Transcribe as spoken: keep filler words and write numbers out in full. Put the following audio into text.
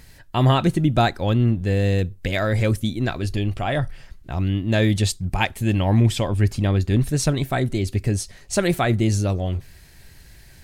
I'm happy to be back on the better health eating that I was doing prior. I'm now just back to the normal sort of routine I was doing for the seventy-five days, because seventy-five days is a long